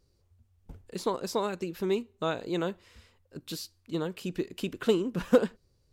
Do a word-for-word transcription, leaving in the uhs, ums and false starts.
it's not it's not that deep for me. Like, you know, just, you know, keep it keep it clean. But